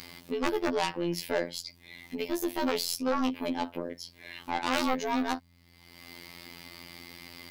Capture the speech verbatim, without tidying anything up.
We look at the black wings first, and because the feathers slowly point upwards, our eyes are drawn up